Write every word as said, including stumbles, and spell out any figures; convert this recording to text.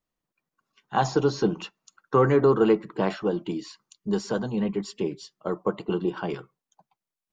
As a result, tornado-related casualties in the southern United States are particularly higher.